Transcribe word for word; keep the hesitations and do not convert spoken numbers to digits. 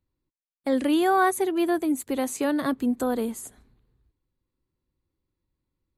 El río ha servido de inspiración a pintores.